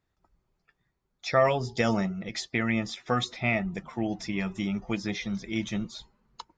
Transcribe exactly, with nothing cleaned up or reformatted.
Charles Dellon experienced firsthand the cruelty of the Inquisition's agents.